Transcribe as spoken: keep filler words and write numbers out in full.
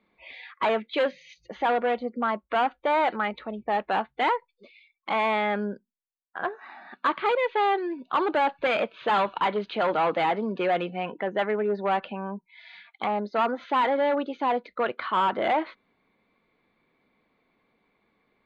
I have just celebrated my birthday, my twenty-third birthday. Um, I kind of, um, on the birthday itself, I just chilled all day. I didn't do anything because everybody was working. Um, so on the Saturday, we decided to go to Cardiff.